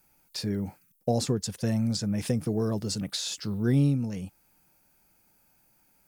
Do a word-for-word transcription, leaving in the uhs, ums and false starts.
to all sorts of things, and they think the world is an extremely